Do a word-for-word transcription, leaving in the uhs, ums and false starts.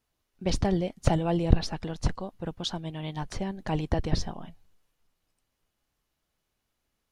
Bestalde, txaloaldi errazak lortzeko proposamen honen atzean kalitatea zegoen.